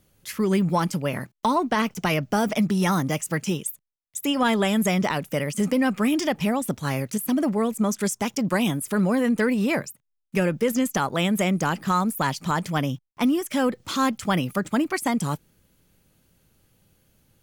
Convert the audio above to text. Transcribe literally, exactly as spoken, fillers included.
truly want to wear, all backed by above and beyond expertise. See why Lands' End Outfitters has been a branded apparel supplier to some of the world's most respected brands for more than thirty years. Go to business.landsend.com slash pod 20 and use code pod twenty for twenty percent off.